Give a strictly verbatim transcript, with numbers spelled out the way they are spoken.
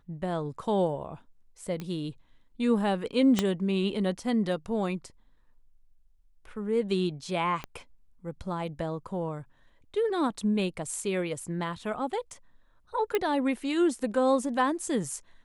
"Belcour," said he, "you have injured me in a tender point." "Prithee, Jack," replied Belcour, "do not make a serious matter of it. How could I refuse the girl's advances,